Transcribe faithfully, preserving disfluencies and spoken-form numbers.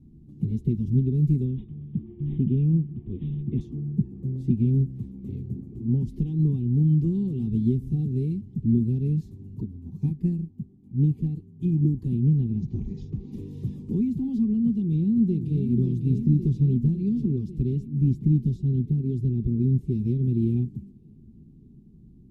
en este dos mil veintidós siguen, pues eso, siguen eh, mostrando al mundo la belleza de lugares como Mojácar, Níjar y Lucainena de las Torres. Hoy estamos hablando también de que los distritos sanitarios, los tres distritos sanitarios de la provincia de Almería,